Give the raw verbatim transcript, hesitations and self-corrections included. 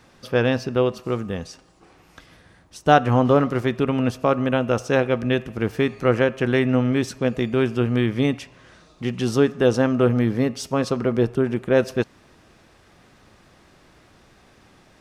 transferência e da outras providências. Estado de Rondônia, Prefeitura Municipal de Miranda da Serra, Gabinete do Prefeito, projeto de lei número mil e cinquenta e dois de dois mil e vinte, de dezoito de dezembro de dois mil e vinte, dispõe sobre a abertura de crédito especial